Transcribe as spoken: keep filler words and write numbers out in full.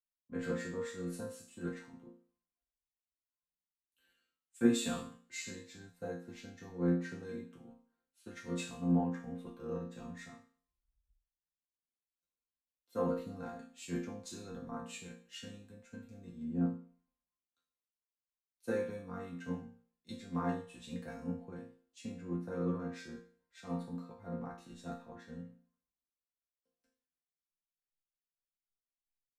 每首诗都是三四句的长度。飞翔是一只在自身周围织了一堵丝绸墙的毛虫所得到的奖赏。在我听来，雪中饥饿的麻雀声音跟春天里一样。在一堆蚂蚁中，一只蚂蚁举行感恩会，庆祝在鹅卵石上从可怕的马蹄下逃生。